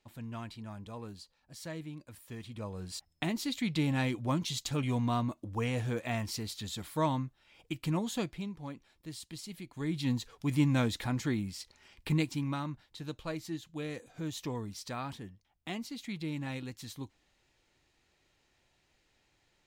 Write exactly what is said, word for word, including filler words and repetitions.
for ninety-nine dollars, a saving of thirty dollars. Ancestry D N A won't just tell your mum where her ancestors are from, it can also pinpoint the specific regions within those countries, connecting mum to the places where her story started. Ancestry D N A lets us look